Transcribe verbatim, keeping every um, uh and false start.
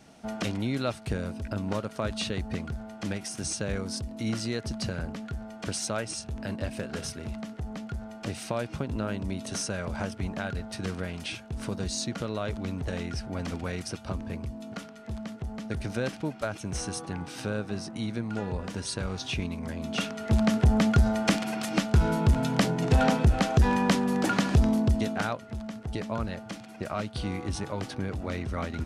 A new luff curve and modified shaping makes the sails easier to turn, precise and effortlessly. A five point nine meter sail has been added to the range for those super light wind days when the waves are pumping. The convertible batten system furthers even more the sail's tuning range. Get out, get on it. The I Q is the ultimate wave riding